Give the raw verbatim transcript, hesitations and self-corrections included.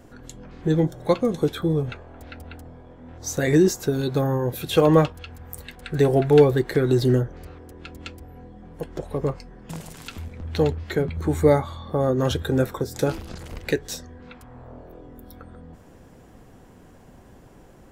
Mais bon, pourquoi pas, après tout. Ça existe dans Futurama, les robots avec les humains. Oh, pourquoi pas. Donc, euh, pouvoir... Euh, non, j'ai que neuf clusters. Quête.